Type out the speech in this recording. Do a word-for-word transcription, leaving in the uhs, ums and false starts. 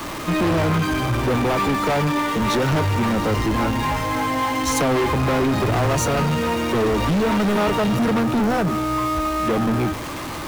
Tuhan dan melakukan penjahat di mata Tuhan. Saul kembali beralasan bahwa dia mendengarkan firman Tuhan dan mengikuti